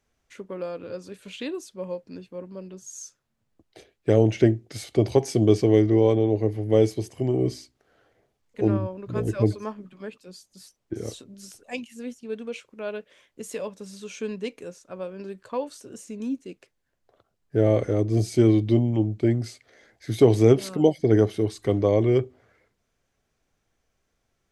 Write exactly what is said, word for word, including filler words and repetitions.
Schokolade. Also ich verstehe das überhaupt nicht, warum man das. Ja, und ich denke, das wird dann trotzdem besser, weil du dann auch einfach weißt, was drin ist. Und Genau, und du kannst äh, ja auch so kannst, machen, wie du möchtest. Das, ja, das, das ist eigentlich das Wichtige bei Dubai-Schokolade ist ja auch, dass es so schön dick ist. Aber wenn du die kaufst, ist sie nie dick. ja, ja, das ist ja so dünn und Dings. Es gibt ja auch selbst Ja. gemacht, da gab es ja auch Skandale.